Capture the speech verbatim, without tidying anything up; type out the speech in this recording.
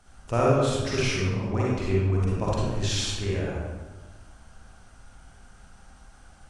Thus Tristram waked him with the butt of his spear.